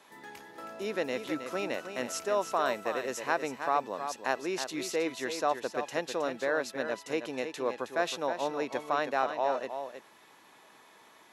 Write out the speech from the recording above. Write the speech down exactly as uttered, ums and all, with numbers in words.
Even if you clean it and still find that it is having problems, at least you saved yourself the potential embarrassment of taking it to a professional only to find out all it